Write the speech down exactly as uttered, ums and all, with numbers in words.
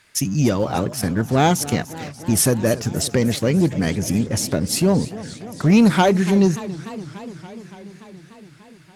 C E O Alexander Vlaskamp. He said that to the Spanish language magazine Expansión. Green hydrogen is